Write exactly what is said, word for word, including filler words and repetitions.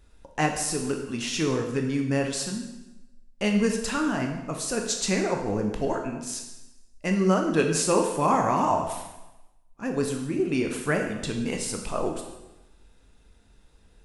absolutely sure of the new medicine, and with time of such terrible importance, and London so far off, I was really afraid to miss a post.